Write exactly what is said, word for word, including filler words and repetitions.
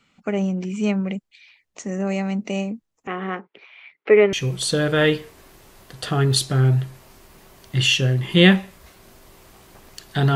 por ahí en diciembre. Entonces, obviamente, ajá, pero short survey, the time span is shown here.